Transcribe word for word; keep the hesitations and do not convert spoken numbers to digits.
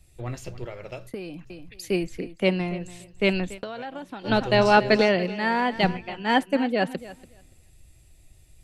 buena estatura, ¿verdad? Sí, sí, sí, tienes, tienes toda la razón. No te voy a pelear en nada, ya me ganaste, me llevaste